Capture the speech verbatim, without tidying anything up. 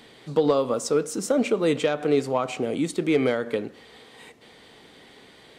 Bulova. So it's essentially a Japanese watch now. It used to be American.